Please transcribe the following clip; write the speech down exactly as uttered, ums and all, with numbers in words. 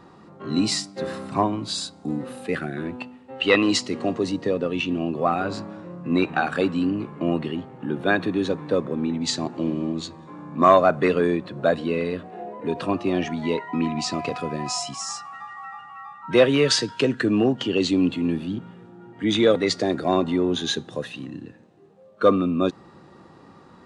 Liszt Franz ou Ferenc, pianiste et compositeur d'origine hongroise, né à Reding, Hongrie, le vingt-deux octobre mille huit cent onze, mort à Bayreuth, Bavière, le trente et un juillet mille huit cent quatre-vingt-six. Derrière ces quelques mots qui résument une vie, plusieurs destins grandioses se profilent. Comme Mozart.